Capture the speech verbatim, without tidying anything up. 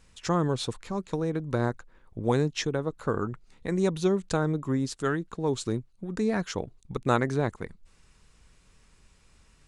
Astronomers have calculated back when it should have occurred, and the observed time agrees very closely with the actual, but not exactly.